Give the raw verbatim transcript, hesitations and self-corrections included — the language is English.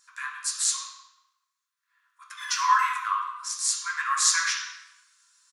the bandits of Seoul. With the majority of novelists, women are sexual.